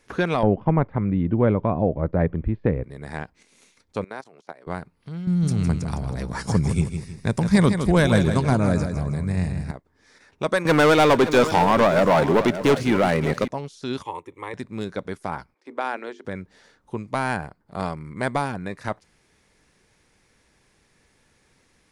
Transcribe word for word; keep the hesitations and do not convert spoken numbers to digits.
เพื่อนเราเข้ามาทำดีด้วยแล้วก็เอาอกเอาใจเป็นพิเศษเนี่ยนะฮะจนน่าสงสัยว่ามันจะเอาอะไรวะคนนี้นะต้องให้เราช่วยอะไรหรือต้องการอะไรจากเราแน่ๆครับแล้วเป็นกันไหมเวลาเราไปเจอของอร่อยๆหรือว่าไปเที่ยวทีไรเนี่ยก็ต้องซื้อของติดไม้ติดมือกลับไปฝากที่บ้านไม่ว่าจะเป็นคุณป้าแม่บ้านนะครับ